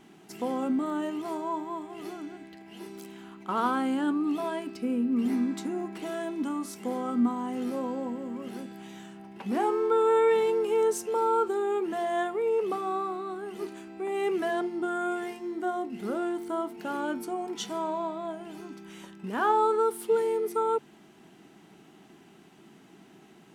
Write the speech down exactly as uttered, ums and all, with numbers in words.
For my Lord, I am lighting two candles for my Lord, remembering his mother Mary mild, remembering the birth of God's own child. Now the flames are